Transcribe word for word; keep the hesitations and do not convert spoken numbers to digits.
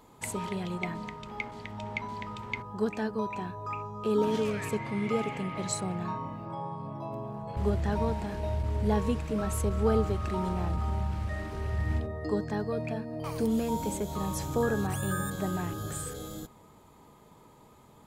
es realidad. Gota a gota, el héroe se convierte en persona. Gota a gota, la víctima se vuelve criminal. Gota a gota, tu mente se transforma en The Max.